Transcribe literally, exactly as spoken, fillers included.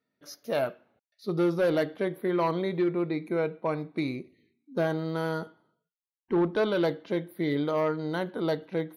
x cap. So this is the electric field only due to dq at point P. Then uh, total electric field or net electric